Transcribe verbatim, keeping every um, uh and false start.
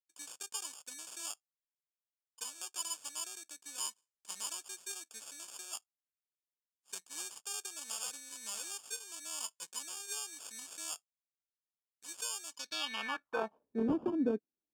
そしてから捨てましょう。コンロから離れるときは必ず火を消しましょう。石油ストーブの周りに燃えやすいものを置かないようにしましょう。以上のことを守って皆さんで